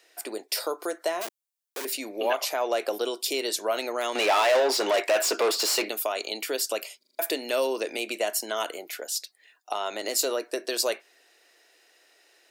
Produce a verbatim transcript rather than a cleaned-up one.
have to interpret that. But if you watch no. how, like, a little kid is running around the aisles and, like, that's supposed to signify interest, like, you have to know that maybe that's not interest. Um, and, and so, like, that there's, like,